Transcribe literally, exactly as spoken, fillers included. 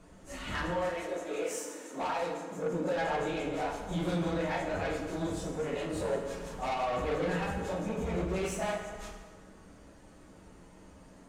hammered in the face by the people that are in India, even though they had the right tools to put it in. So uh, we're going to have to completely replace that.